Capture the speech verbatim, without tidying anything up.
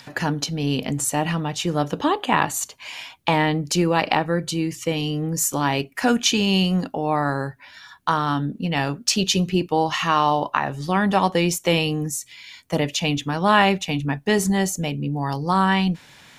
come to me and said how much you love the podcast. And do I ever do things like coaching or, um, you know, teaching people how I've learned all these things that have changed my life, changed my business, made me more aligned.